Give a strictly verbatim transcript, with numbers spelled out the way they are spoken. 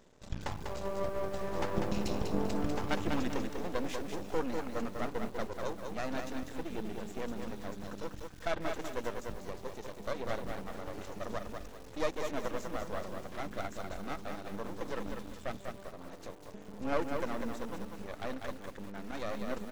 ሐኪሙን የተመጠኑ በምሽቱ ኮርኔል በመባል በሚታወቀው የአይናችን ክፍል የሚደርስ የህመም ሁኔታዎች ምልክቶች ከአድማጮች ለደረሰ ጥያቄዎች የሰጠው የባለሙያ ማብራሪያዎች ቀርቧል። ጥያቄዎችን ያደረሰን አቶ አረባ ከአሳላና አይነ ለምበሩ ከጀርመን ፍራንክፈርት ከተማ ናቸው። ሙያዊ ፈተናውን የሚሰጡት የአይን ቀዶ ሕክምናና የአይን ነርቭ